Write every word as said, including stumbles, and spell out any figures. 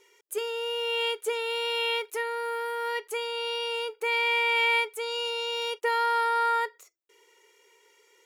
チーチートゥチーテチート